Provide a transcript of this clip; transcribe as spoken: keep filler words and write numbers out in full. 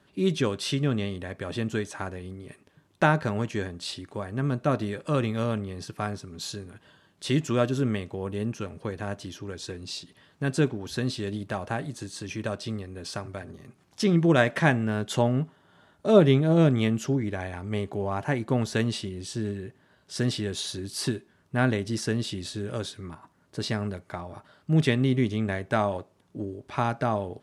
一九七六年以来表现最差的一年。大家可能会觉得很奇怪，那么到底二零二二年是发生什么事呢？其实主要就是美国联准会它急速的升息，那这股升息的力道它一直持续到今年的上半年。进一步来看呢，从二零二二年初以来啊，美国啊它一共升息是升息了十次，那累计升息是二十码，这相当的高啊。目前利率已经来到 百分之五 到